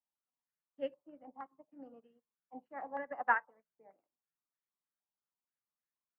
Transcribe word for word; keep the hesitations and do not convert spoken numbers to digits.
Take Two's impact the community and share a little bit about their experience.